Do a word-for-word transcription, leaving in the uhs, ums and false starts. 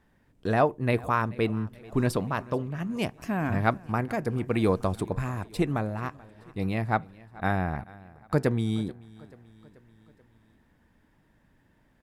แล้วในความเป็นคุณสมบัติตรงนั้นเนี่ยนะครับมันก็จะมีประโยชน์ต่อสุขภาพเช่นมะละอย่างเงี้ยครับอ่าก็จะมี